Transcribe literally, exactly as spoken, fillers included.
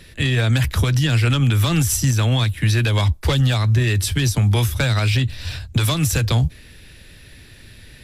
Et à mercredi, un jeune homme de vingt-six ans accusé d'avoir poignardé et tué son beau-frère âgé de vingt-sept ans.